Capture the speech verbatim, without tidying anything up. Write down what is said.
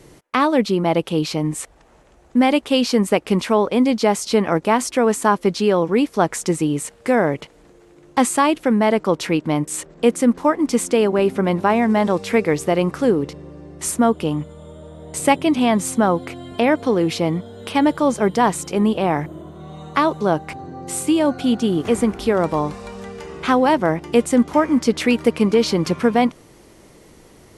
Allergy medications. Medications that control indigestion or gastroesophageal reflux disease, G E R D. Aside from medical treatments, it's important to stay away from environmental triggers that include smoking, secondhand smoke, air pollution, chemicals or dust in the air. Outlook. C O P D isn't curable. However, it's important to treat the condition to prevent